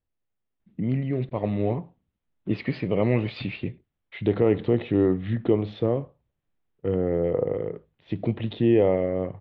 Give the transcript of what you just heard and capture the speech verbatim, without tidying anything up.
millions par mois, est-ce que c'est vraiment justifié? Je suis d'accord avec toi que vu comme ça, euh, c'est compliqué